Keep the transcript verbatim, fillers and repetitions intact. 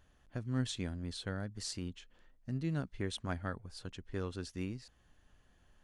Have mercy on me, sir, I beseech, and do not pierce my heart with such appeals as these.